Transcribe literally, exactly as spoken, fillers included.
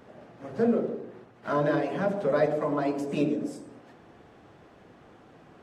قلت له أنا I have to write from my experience.